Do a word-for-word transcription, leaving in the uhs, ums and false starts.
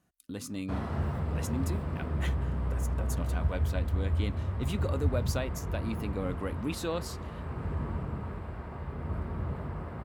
listening, listening to? No, that's, that's not how websites work, Ian. If you've got other websites that you think are a great resource,